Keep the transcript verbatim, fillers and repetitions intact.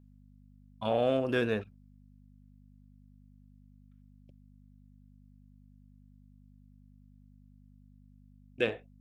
어 네네. 네.